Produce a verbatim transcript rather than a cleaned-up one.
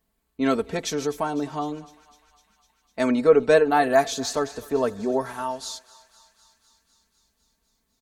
You know, the pictures are finally hung. And when you go to bed at night, it actually starts to feel like your house.